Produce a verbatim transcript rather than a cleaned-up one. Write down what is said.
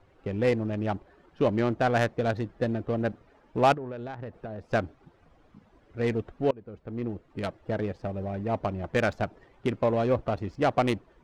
Leinonen, ja Suomi on tällä hetkellä sitten tuonne ladulle lähdettäessä reidut puolitoista minuuttia kärjessä olevaa Japania perässä. Kilpailua johtaa siis Japani.